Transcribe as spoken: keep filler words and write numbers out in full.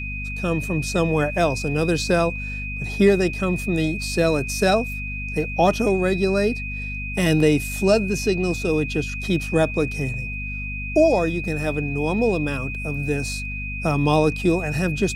come from somewhere else, another cell, but here they come from the cell itself. They auto-regulate, and they flood the signal so it just keeps replicating. Or you can have a normal amount of this uh, molecule and have just